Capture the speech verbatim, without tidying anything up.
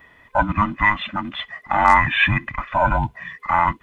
other investments, I should follow uh,